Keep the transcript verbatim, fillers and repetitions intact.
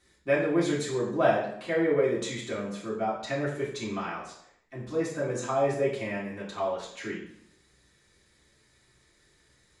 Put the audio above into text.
Then the wizards who are bled carry away the two stones for about ten or fifteen miles and place them as high as they can in the tallest tree.